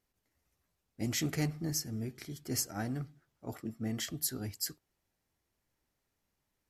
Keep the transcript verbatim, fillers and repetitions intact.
Menschenkenntnis ermöglicht es einem, auch mit Menschen zurechtzukommen.